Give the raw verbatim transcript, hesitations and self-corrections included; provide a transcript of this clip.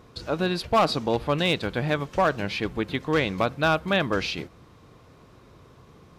that it is possible for NATO to have a partnership with Ukraine but not membership.